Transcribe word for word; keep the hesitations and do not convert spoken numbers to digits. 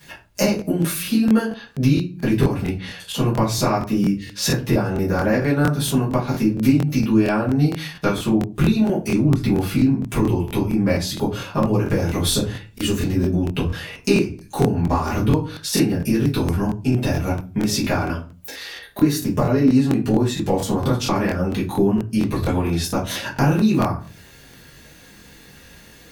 È un film di ritorni. Sono passati sette anni da Revenant, sono passati ventidue anni dal suo primo e ultimo film prodotto in Messico, Amore Perros, il suo film di debutto, e con Bardo segna il ritorno in terra messicana. Questi parallelismi poi si possono tracciare anche con il protagonista. Arriva